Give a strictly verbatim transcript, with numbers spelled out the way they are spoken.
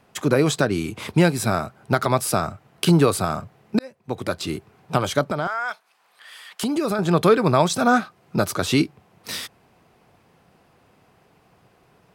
宿題をしたり、宮城さん、中松さん、金城さんで僕たち楽しかったな。金城さん家のトイレも直したな。懐かしい。